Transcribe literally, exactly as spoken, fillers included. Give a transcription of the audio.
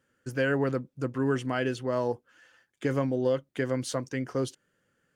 there where the, the Brewers might as well give them a look, give them something close to